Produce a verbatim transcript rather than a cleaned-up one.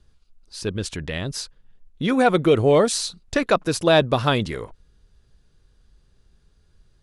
said Mister Dance. "You have a good horse. Take up this lad behind you."